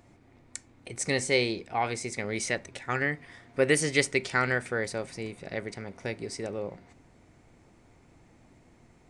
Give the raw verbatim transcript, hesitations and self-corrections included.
it's going to say, obviously it's going to reset the counter, but this is just the counter for, so if, every time I click, you'll see that little